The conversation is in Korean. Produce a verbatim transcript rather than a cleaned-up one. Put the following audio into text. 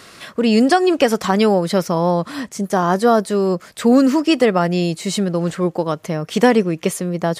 우리 윤정님께서 다녀오셔서 진짜 아주 아주 좋은 후기들 많이 주시면 너무 좋을 것 같아요. 기다리고 있겠습니다.